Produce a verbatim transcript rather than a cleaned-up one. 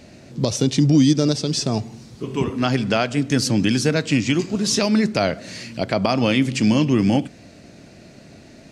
bastante imbuída nessa missão. Doutor, na realidade, a intenção deles era atingir o policial militar. Acabaram aí vitimando o irmão.